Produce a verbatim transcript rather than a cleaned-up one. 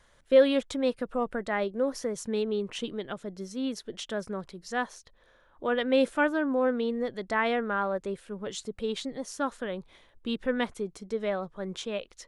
Failure to make a proper diagnosis may mean treatment of a disease which does not exist, or it may furthermore mean that the dire malady from which the patient is suffering be permitted to develop unchecked.